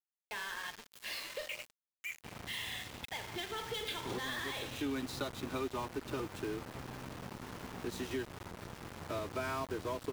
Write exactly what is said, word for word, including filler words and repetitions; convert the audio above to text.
God. แต่เพื่อนว่าเพื่อนทำได้ two inch suction hose off the toe tube. This is your uh, valve. There's also